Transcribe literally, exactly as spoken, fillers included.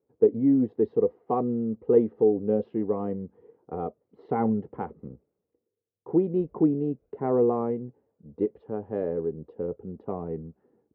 that use this sort of fun, playful nursery rhyme uh, sound pattern. Queenie, Queenie, Caroline dipped her hair in turpentine,